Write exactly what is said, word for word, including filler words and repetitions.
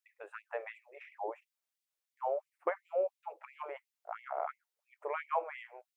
até mesmo de shows. Então foi muito, muito legal mesmo.